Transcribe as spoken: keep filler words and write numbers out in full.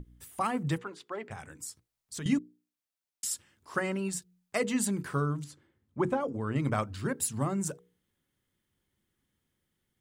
five different spray patterns, so you crannies, edges, and curves without worrying about drips, runs,